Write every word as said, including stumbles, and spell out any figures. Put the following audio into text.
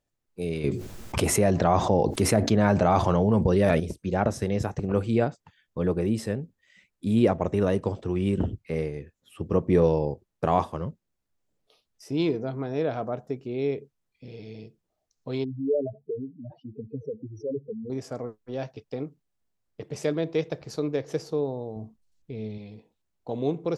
eh, que sea el trabajo, que sea quien haga el trabajo, ¿no? Uno podría inspirarse en esas tecnologías o en lo que dicen y a partir de ahí construir eh, su propio trabajo, ¿no? Sí, de todas maneras, aparte que eh, hoy en día las, las inteligencias artificiales están muy desarrolladas que estén, especialmente estas que son de acceso eh, común, por